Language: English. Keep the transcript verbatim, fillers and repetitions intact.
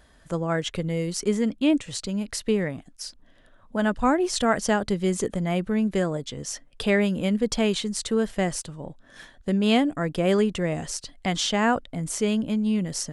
the large canoes is an interesting experience. When a party starts out to visit the neighboring villages, carrying invitations to a festival, the men are gaily dressed and shout and sing in unison.